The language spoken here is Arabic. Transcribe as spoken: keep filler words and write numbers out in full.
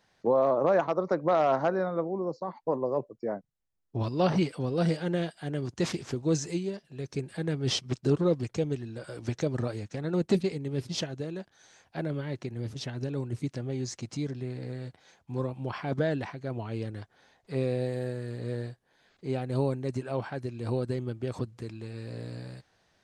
ورأي حضرتك بقى، هل انا اللي بقوله ده صح ولا غلط يعني؟ والله والله انا انا متفق في جزئيه، لكن انا مش بالضروره بكامل ال- بكامل رايك. يعني انا متفق ان ما فيش عداله. انا معاك ان ما فيش عداله، وان في تميز كتير لمحاباه لحاجه معينه. آه، يعني هو النادي الاوحد اللي هو دايما بياخد